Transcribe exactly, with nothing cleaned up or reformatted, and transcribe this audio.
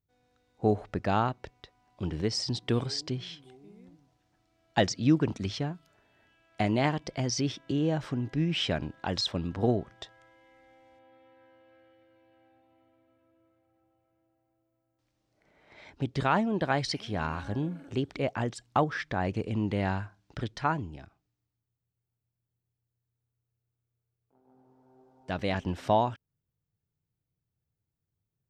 Hochbegabt und wissensdurstig. Als Jugendlicher ernährt er sich eher von Büchern als von Brot. Mit dreiunddreißig Jahren lebt er als Aussteiger in der Bretagne. Da werden Forscher